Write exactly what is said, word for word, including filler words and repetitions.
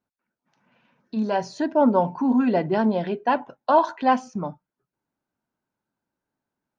Il a cependant couru la dernière étape hors classement.